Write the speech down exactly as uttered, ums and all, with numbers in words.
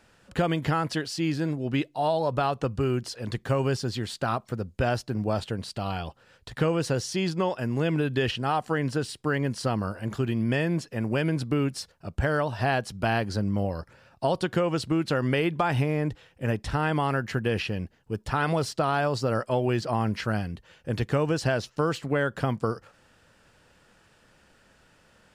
Upcoming concert season will be all about the boots, and Tecovas is your stop for the best in Western style. Tecovas has seasonal and limited edition offerings this spring and summer, including men's and women's boots, apparel, hats, bags, and more. All Tecovas boots are made by hand in a time-honored tradition with timeless styles that are always on trend. And Tecovas has first wear comfort